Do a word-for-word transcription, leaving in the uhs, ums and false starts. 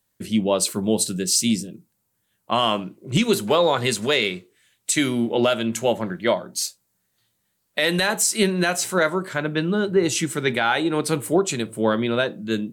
he was for most of this season. Um, he was well on his way to eleven, twelve hundred yards. And that's in that's forever kind of been the, the issue for the guy. You know, it's unfortunate for him. You know, that the